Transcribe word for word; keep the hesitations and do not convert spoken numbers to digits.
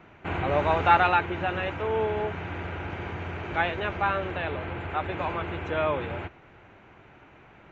Kalau ke utara lagi sana itu kayaknya pantai loh, tapi kok masih jauh ya.